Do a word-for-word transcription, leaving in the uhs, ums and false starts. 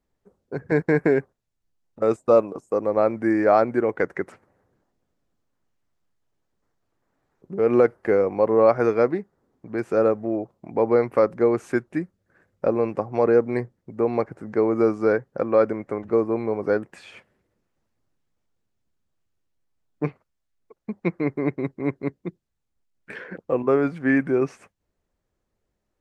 استنى استنى، انا عندي عندي نكت كده. بيقول لك مرة واحد غبي بيسأل ابوه: بابا ينفع اتجوز ستي؟ قال له: انت حمار يا ابني، دي امك هتتجوزها ازاي؟ قال له: عادي، ما انت متجوز امي وما زعلتش. والله مش بايدي يا اسطى.